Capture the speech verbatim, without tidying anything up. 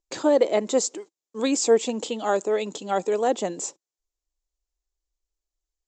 could and just researching King Arthur and King Arthur legends.